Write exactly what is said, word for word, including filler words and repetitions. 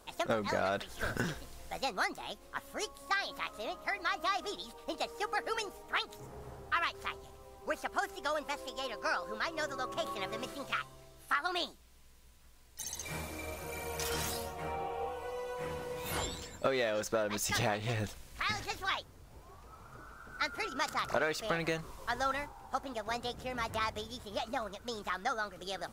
A simple oh, God. But then one day, a freak science accident turned my diabetes into superhuman strength. Alright, Sidekick. We're supposed to go investigate a girl who might know the location of the missing cat. Follow me. Oh yeah, it was about a missing cat, yeah. Kyle's this way. I'm pretty much like How do I sprint again? A loner, hoping to one day cure my diabetes and yet knowing it means I'll no longer be able to